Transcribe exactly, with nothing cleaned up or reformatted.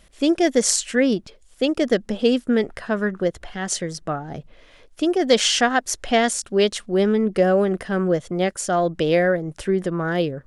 Think of the street. Think of the pavement covered with passers-by. Think of the shops past which women go and come with necks all bare and through the mire.